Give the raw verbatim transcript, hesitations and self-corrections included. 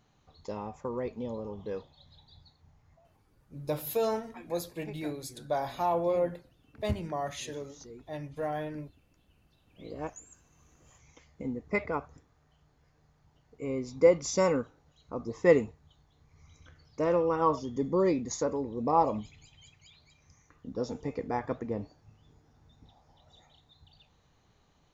But, uh, for right now, it'll do. The film was produced by Howard, Penny Marshall, and Brian. See that? And the pickup is dead center of the fitting. That allows the debris to settle to the bottom. It doesn't pick it back up again.